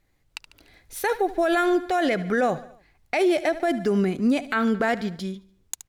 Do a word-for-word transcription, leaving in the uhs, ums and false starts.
Seƒoƒo la ŋutɔ le blɔ eye eƒe dome nye aŋgbaɖiɖi.